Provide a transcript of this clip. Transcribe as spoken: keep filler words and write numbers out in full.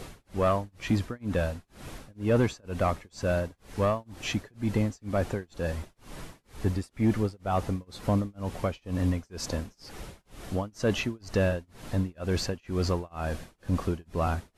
well, she's brain dead. And the other set of doctors said, well, she could be dancing by Thursday. The dispute was about the most fundamental question in existence. One said she was dead, and the other said she was alive, concluded Black.